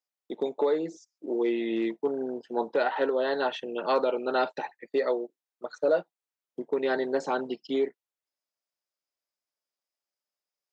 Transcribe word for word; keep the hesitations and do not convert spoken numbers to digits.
يكون كويس ويكون في منطقة حلوة يعني عشان أقدر إن أنا أفتح كافيه أو مغسلة، يكون يعني الناس عندي كتير.